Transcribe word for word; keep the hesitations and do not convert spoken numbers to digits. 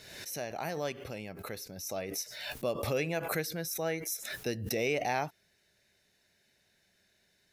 said, I like putting up Christmas lights, but putting up Christmas lights the day after